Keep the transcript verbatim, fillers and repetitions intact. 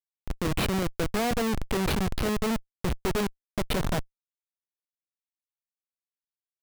Station is the Northern Station serving the city of Chhatrapati.